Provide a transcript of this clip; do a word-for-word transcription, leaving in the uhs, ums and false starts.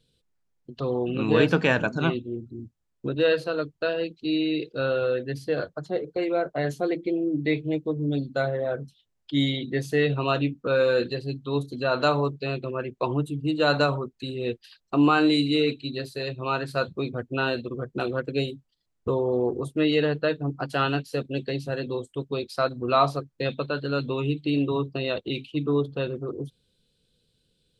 तो मुझे वही तो ऐसा, कह रहा था ना। जी जी जी, मुझे ऐसा लगता है कि अ, जैसे अच्छा, कई बार ऐसा लेकिन देखने को भी मिलता है यार, कि जैसे हमारी अ, जैसे दोस्त ज्यादा होते हैं तो हमारी पहुंच भी ज्यादा होती है। अब मान लीजिए कि जैसे हमारे साथ कोई घटना या दुर्घटना घट गई, तो उसमें ये रहता है कि हम अचानक से अपने कई सारे दोस्तों को एक साथ बुला सकते हैं। पता चला दो ही तीन दोस्त हैं या एक ही दोस्त है, तो